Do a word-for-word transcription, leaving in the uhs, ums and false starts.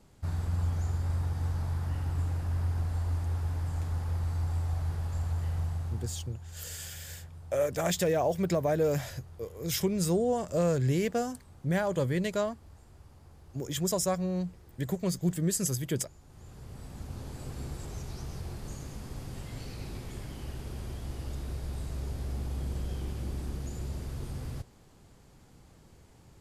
Ein bisschen. Äh, da ich da ja auch mittlerweile äh, schon so äh, lebe, mehr oder weniger. Ich muss auch sagen, wir gucken uns, gut, wir müssen uns das Video jetzt